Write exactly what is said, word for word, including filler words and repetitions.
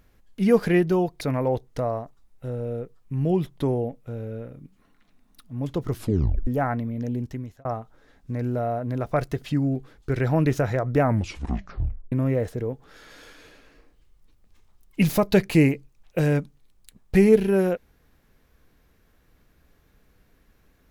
Io credo che sia una lotta eh, molto, eh, molto profonda negli animi, nell'intimità, nella, nella parte più, più recondita che abbiamo di noi etero. Il fatto è che eh, per